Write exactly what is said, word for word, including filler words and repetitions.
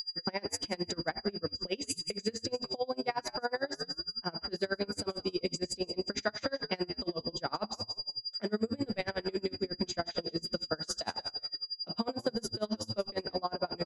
Plants can directly replace existing coal and gas burners, uh, preserving some of the existing infrastructure and the local jobs. And removing the ban on new nuclear construction is the first step. Opponents of this bill have spoken a lot about